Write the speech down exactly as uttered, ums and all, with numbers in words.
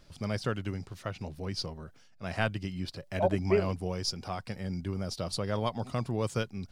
Then I started doing professional voiceover, and I had to get used to editing oh, really? my own voice and talking and doing that stuff. So I got a lot more comfortable with it, and